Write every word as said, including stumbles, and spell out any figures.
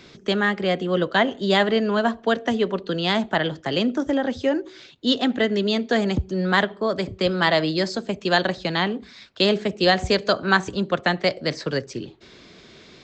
Tema creativo local y abre nuevas puertas y oportunidades para los talentos de la región y emprendimientos en este marco de este maravilloso festival regional, que es el festival, cierto, más importante del sur de Chile.